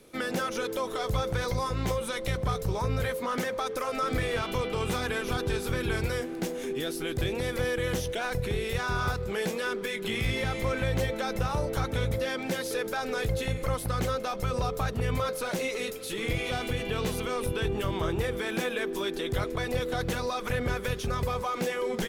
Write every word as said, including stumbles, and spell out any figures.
Меня житуха Вавилон, музыке поклон, рифмами, патронами я буду заряжать извилины. Если ты не веришь, как и я, от меня беги. Я более не гадал, как и где мне себя найти. Просто надо было подниматься и идти. Я видел звезды днем, они велели плыть. И как бы не хотела время вечного во мне убить.